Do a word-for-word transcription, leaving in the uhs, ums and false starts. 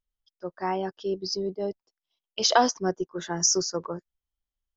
tokája képződött, és asztmatikusan szuszogott.